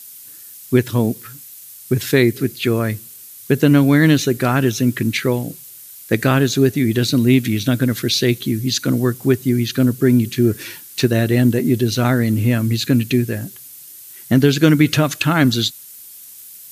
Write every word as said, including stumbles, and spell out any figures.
with hope, with faith, with joy, with an awareness that God is in control, that God is with you. He doesn't leave you. He's not going to forsake you. He's going to work with you. He's going to bring you to, to that end that you desire in him. He's going to do that. And there's going to be tough times. There's